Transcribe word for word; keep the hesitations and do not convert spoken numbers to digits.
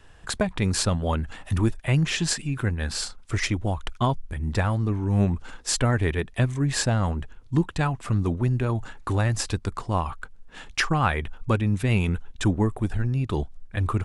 expecting someone, and with anxious eagerness, for she walked up and down the room, started at every sound, looked out from the window, glanced at the clock, tried, but in vain, to work with her needle, and could